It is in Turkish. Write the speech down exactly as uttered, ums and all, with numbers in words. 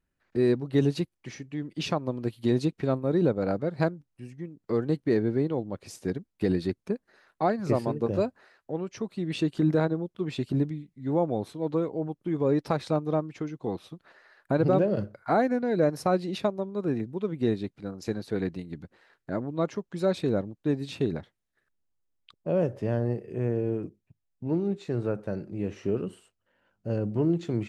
e, bu gelecek düşündüğüm iş anlamındaki gelecek planlarıyla beraber hem düzgün örnek bir ebeveyn olmak isterim gelecekte. Aynı zamanda Kesinlikle. da onu çok iyi bir şekilde hani mutlu bir şekilde bir yuvam olsun. O da o mutlu yuvayı taşlandıran bir çocuk olsun. Hani Değil ben mi? aynen öyle. Hani sadece iş anlamında da değil. Bu da bir gelecek planı senin söylediğin gibi. Yani bunlar çok güzel şeyler, mutlu edici şeyler. Evet yani e, bunun için zaten yaşıyoruz. E, bunun için bir